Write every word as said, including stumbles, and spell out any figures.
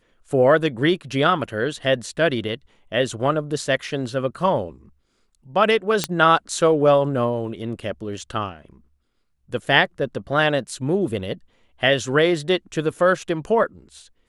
for the Greek geometers had studied it as one of the sections of a cone, but it was not so well known in Kepler's time. The fact that the planets move in it has raised it to the first importance,